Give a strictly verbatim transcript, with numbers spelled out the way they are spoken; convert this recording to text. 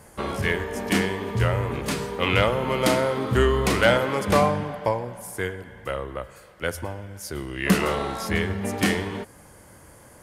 Sixteen guns, I'm numb and I'm cool, and the strong boss said, Bella, bless my soul, you know, sixteen.